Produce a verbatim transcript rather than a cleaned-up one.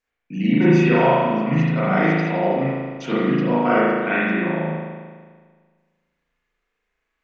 Lebensjahr noch nicht erreicht haben, zur Mitarbeit eingeladen.